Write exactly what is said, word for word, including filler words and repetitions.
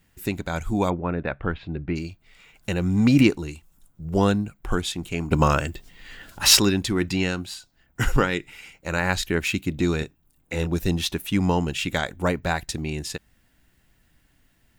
think about who I wanted that person to be. And immediately one person came to mind. I slid into her D Ms, right? And I asked her if she could do it. And within just a few moments, she got right back to me and said,